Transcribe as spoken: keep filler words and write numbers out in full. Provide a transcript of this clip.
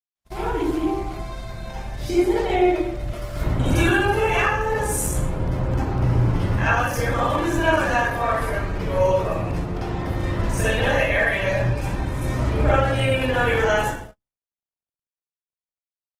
She's in there. You okay, Alice? Alice, your home is not that far from your old home. So you know the area. You probably didn't even know your last